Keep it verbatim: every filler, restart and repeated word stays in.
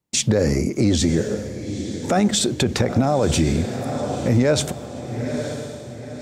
each day easier. Thanks to technology, and yes,